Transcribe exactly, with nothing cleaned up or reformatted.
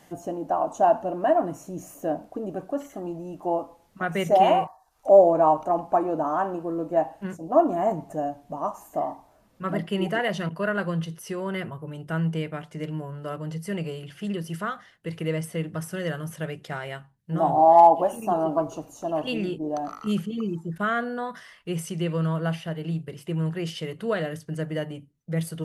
anzianità, cioè per me non esiste, quindi per questo mi dico, Ma se perché? ora, tra un paio d'anni, quello che è, Mm. se no niente, basta, Ma non perché in più. Italia c'è ancora la concezione, ma come in tante parti del mondo, la concezione che il figlio si fa perché deve essere il bastone della nostra vecchiaia. No, No, i questa è figli una si, concezione i figli- orribile. i figli si fanno e si devono lasciare liberi, si devono crescere. Tu hai la responsabilità di, verso tuo